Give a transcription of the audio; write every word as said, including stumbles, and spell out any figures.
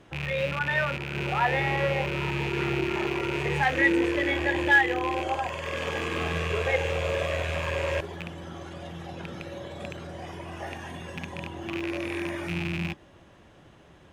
May ano na yun, bale six hundred sixty liters na yung lupit.